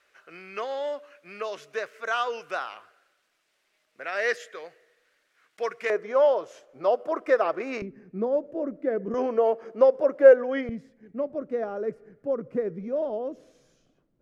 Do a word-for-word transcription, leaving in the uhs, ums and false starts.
no nos defrauda. Verá esto. Porque Dios, no porque David, no porque Bruno, no porque Luis, no porque Alex, porque Dios